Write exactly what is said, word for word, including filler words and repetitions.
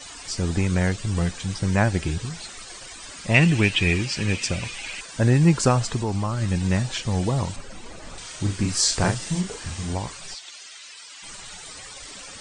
so the American merchants and navigators, and which is, in itself, an inexhaustible mine of national wealth, would be stifled and lost.